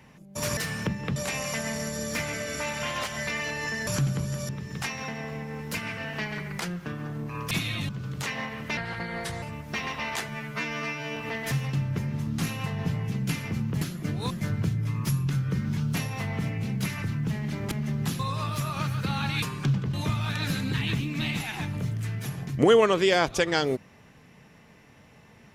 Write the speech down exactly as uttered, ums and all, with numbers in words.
Muy buenos días, tengan